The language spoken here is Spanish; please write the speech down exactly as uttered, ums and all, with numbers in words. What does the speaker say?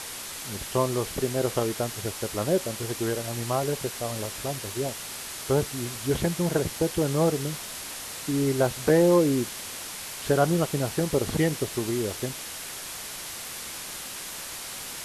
son los primeros habitantes de este planeta. Antes de que hubieran animales estaban las plantas ya. Entonces yo siento un respeto enorme y las veo y será mi imaginación, pero siento su vida. siento-